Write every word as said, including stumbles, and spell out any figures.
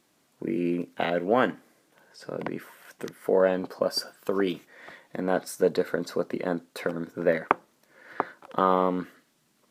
we add one. So it would be four n plus three. And that's the difference with the nth term there. Um,